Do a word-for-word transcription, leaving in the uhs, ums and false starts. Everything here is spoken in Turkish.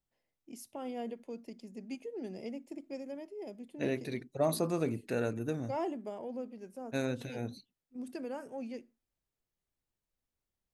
İspanya ile Portekiz'de bir gün mü ne? Elektrik verilemedi ya. Bütün ülke Elektrik Fransa'da da gitti herhalde değil mi? galiba olabilir. Zaten Evet, şey evet. muhtemelen o ya-